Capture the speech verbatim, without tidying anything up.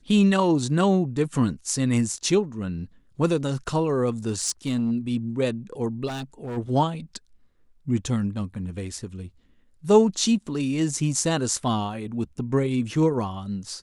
He knows no difference in his children, whether the color of the skin be red or black or white," returned Duncan evasively, "though chiefly is he satisfied with the brave Hurons.